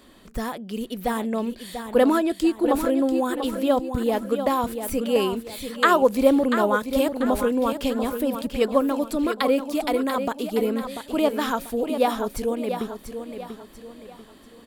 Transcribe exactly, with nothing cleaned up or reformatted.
ta ngiri ithano kuria muhanyuki kuma bururi wa Ethiopia Godaf Tsegei aguthire muruna wake kuma bururi wa Kenya Faith Kipyegon na gutuma arikie ari namba igiri kuria thahabu yahotirwo ni